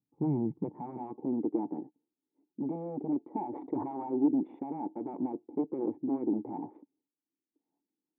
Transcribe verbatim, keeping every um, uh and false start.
pleased with how it all came together. Dane can attest to how I wouldn't shut up about my paperless boarding pass.